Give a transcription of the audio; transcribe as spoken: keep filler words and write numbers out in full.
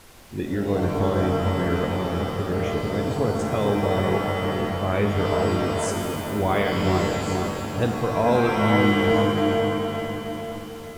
that you're going to find for your own entrepreneurship. And I just want to tell my advisor audience why I'm doing this. And for all of you